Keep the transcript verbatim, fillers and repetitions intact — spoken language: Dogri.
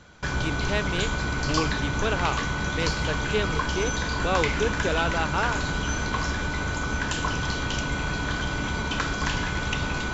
जित्थै में गोलकीपर हा, में सच्चें-मुच्चें ब्हाऊ च चला दा हा।